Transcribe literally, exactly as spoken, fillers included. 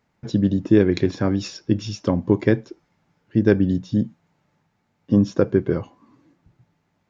Compatibilité avec les services existants Pocket, Readability, Instapaper.